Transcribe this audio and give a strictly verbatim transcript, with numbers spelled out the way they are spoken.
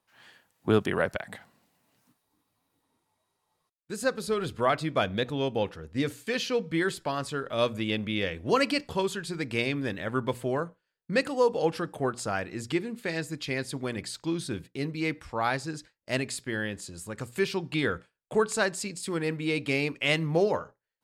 We'll be right back. This episode is brought to you by Michelob Ultra, the official beer sponsor of the N B A. Want to get closer to the game than ever before? Michelob Ultra Courtside is giving fans the chance to win exclusive N B A prizes and experiences like official gear, courtside seats to an N B A game, and more.